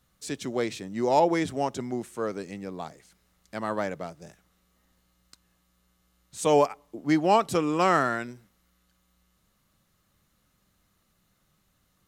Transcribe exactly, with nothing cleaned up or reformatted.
situation, you always want to move further in your life. Am I right about that? So we want to learn